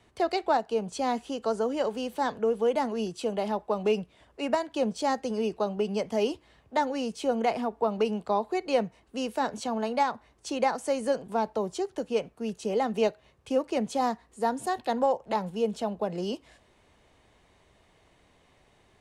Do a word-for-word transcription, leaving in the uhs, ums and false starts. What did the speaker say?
Theo kết quả kiểm tra, khi có dấu hiệu vi phạm đối với Đảng ủy Trường Đại học Quảng Bình, Ủy ban Kiểm tra Tỉnh ủy Quảng Bình nhận thấy Đảng ủy Trường Đại học Quảng Bình có khuyết điểm, vi phạm trong lãnh đạo, chỉ đạo xây dựng và tổ chức thực hiện quy chế làm việc, thiếu kiểm tra, giám sát cán bộ, đảng viên trong quản lý,